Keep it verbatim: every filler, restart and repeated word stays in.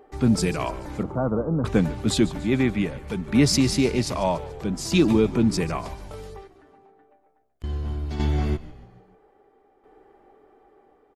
punt z a. Vir verdere inligting besoek w w w punt b c c s a punt co punt z a.